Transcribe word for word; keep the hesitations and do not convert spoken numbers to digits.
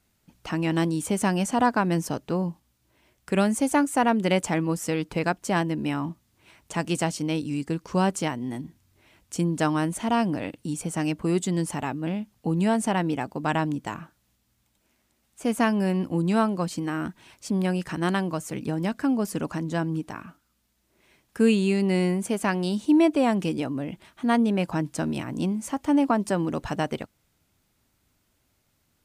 당연한 이 세상에 살아가면서도 그런 세상 사람들의 잘못을 되갚지 않으며 자기 자신의 유익을 구하지 않는 진정한 사랑을 이 세상에 보여주는 사람을 온유한 사람이라고 말합니다. 세상은 온유한 것이나 심령이 가난한 것을 연약한 것으로 간주합니다. 그 이유는 세상이 힘에 대한 개념을 하나님의 관점이 아닌 사탄의 관점으로 받아들였고